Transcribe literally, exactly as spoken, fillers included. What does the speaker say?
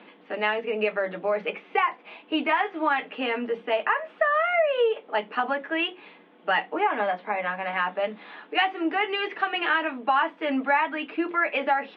So now he's going to give her a divorce, except he does want Kim to say, I'm sorry, like publicly, but we all know that's probably not going to happen. We got some good news coming out of Boston. Bradley Cooper is our